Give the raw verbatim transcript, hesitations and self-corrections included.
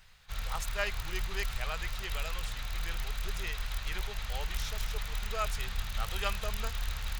রাস্তায় ঘুরে ঘুরে খেলা দেখিয়ে বেড়ানো শিল্পীদের মধ্যে যে এরকম অবিশ্বাস্য প্রতিভা আছে তা তো জানতাম না।